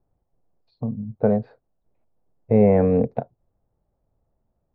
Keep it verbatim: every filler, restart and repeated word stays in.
Son tres. Em,